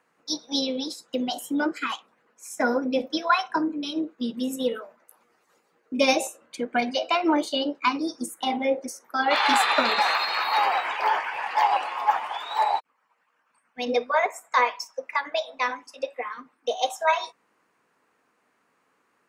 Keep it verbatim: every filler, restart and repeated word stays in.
it will reach the maximum height, so the Vy component will be zero. Thus, through projectile motion, Ali is able to score his goals. When the ball starts to come back down to the ground, the Sy